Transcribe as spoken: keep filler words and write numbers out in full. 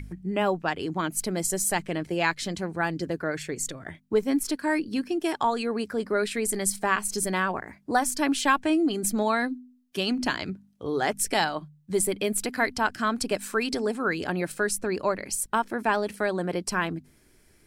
Nobody wants to miss a second of the action to run to the grocery store. With Instacart, you can get all your weekly groceries in as fast as an hour. Less time shopping means more game time. Let's go. Visit instacart dot com to get free delivery on your first three orders. Offer valid for a limited time.